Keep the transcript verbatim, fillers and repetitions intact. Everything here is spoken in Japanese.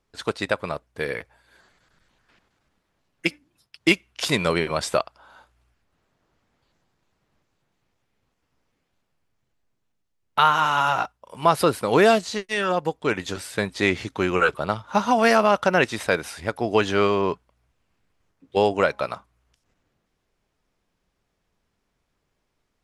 あちこち痛くなって、い一気に伸びました。ああ、まあそうですね。親父は僕よりじゅっセンチ低いぐらいかな。母親はかなり小さいです。ひゃくごじゅうごぐらいかな。